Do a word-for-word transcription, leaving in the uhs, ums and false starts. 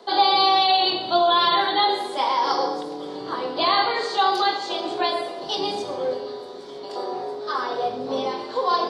They flatter themselves. I never show much interest in this group. I admit I'm quite